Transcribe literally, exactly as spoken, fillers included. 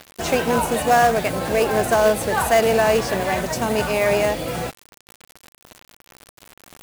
Treatments as well, we're getting great results with cellulite and around the tummy area.